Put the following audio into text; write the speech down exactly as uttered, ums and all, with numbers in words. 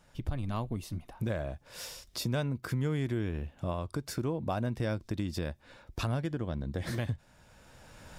비판이 나오고 있습니다. 네, 지난 금요일을 어, 끝으로 많은 대학들이 이제 방학에 들어갔는데 네.